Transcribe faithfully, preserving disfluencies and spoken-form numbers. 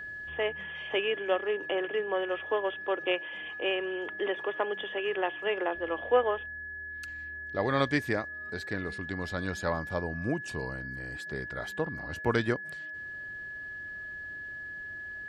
seguir los, el ritmo de los juegos porque eh, les cuesta mucho seguir las reglas de los juegos. La buena noticia es que en los últimos años se ha avanzado mucho en este trastorno. Es por ello